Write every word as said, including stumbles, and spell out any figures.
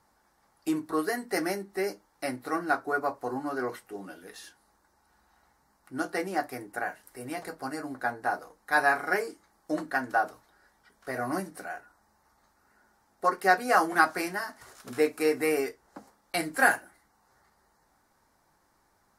Imprudentemente entró en la cueva por uno de los túneles. No tenía que entrar, tenía que poner un candado. Cada rey un candado, pero no entrar. Porque había una pena de que de entrar